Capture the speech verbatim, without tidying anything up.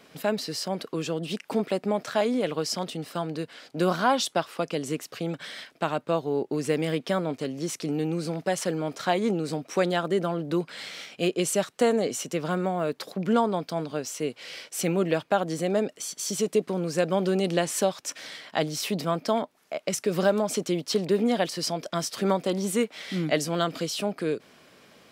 Les femmes se sentent aujourd'hui complètement trahies. Elles ressentent une forme de, de rage parfois qu'elles expriment par rapport aux, aux Américains dont elles disent qu'ils ne nous ont pas seulement trahis, ils nous ont poignardés dans le dos. Et, et certaines, c'était vraiment euh, troublant d'entendre ces, ces mots de leur part, disaient même si, si c'était pour nous abandonner de la sorte à l'issue de vingt ans, est-ce que vraiment c'était utile de venir? Elles se sentent instrumentalisées. Mmh. Elles ont l'impression que